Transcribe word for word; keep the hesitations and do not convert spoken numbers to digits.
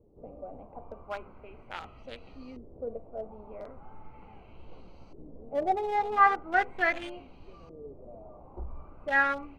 When I cut the white face off, so it's used for the fuzzy hair. And then I already have a blood study. Down.